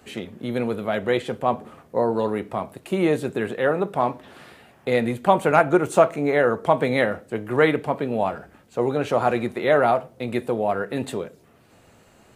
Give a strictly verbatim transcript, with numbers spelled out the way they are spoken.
machine, even with a vibration pump or a rotary pump. The key is that there's air in the pump, and these pumps are not good at sucking air or pumping air. They're great at pumping water. So we're going to show how to get the air out and get the water into it.